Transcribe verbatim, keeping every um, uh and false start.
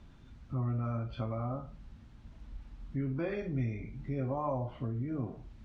Arunachala, you bade me give all for you.